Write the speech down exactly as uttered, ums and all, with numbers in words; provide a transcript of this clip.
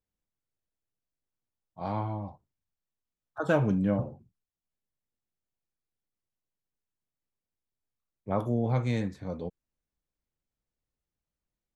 아, 타자군요. 라고 하기엔 제가 너무,